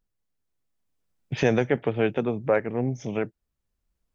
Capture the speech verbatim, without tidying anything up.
Siento que pues ahorita los backrooms